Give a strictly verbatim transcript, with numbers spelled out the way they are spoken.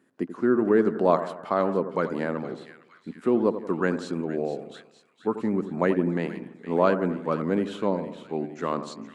They cleared away the blocks piled up by the animals and filled up the rents in the walls, working with might and main, enlivened by the many songs of old Johnson.